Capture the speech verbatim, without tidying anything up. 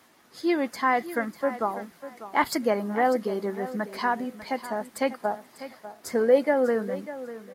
He retired from football after getting relegated with Maccabi Petah Tikva to Liga Leumit.